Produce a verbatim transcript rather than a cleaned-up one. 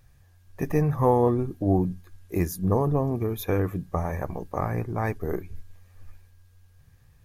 Tettenhall Wood is no longer served by a mobile library.